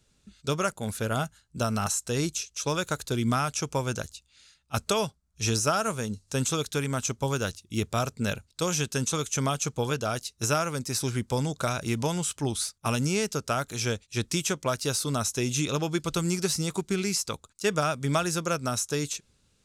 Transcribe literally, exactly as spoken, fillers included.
Dobrá konfera dá na stage človeka, ktorý má čo povedať. A to, že zároveň ten človek, ktorý má čo povedať, je partner. To, že ten človek, čo má čo povedať, zároveň tie služby ponúka, je bonus plus. Ale nie je to tak, že, že tí, čo platia, sú na stage, lebo by potom nikto si nekúpil lístok. Teba by mali zobrať na stage